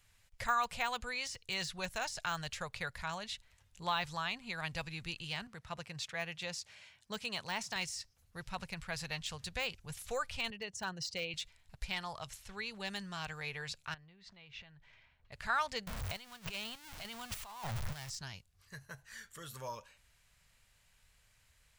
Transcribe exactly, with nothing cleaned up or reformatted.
Carl Calabrese is with us on the Trocaire College live line here on W B E N, Republican strategist, looking at last night's Republican presidential debate with four candidates on the stage, a panel of three women moderators on News Nation. Uh, Carl, did anyone gain, anyone fall last night? First of all,